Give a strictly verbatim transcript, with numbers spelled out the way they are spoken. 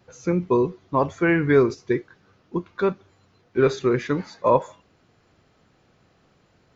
A simple, not very realistic, woodcut illustrations of